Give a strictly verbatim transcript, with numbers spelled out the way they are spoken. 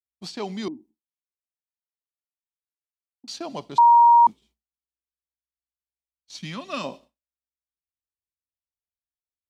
Você é humilde? Você é uma pessoa humilde? Sim ou não?